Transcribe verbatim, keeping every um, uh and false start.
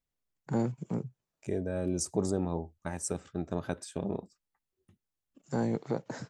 اه اه. كده السكور زي ما هو واحد صفر، انت ما خدتش ولا نقطة. ايوه.